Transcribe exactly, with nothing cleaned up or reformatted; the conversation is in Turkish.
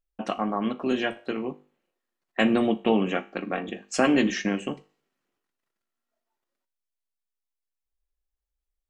hayatı anlamlı kılacaktır bu. Hem de mutlu olacaktır bence. Sen ne düşünüyorsun?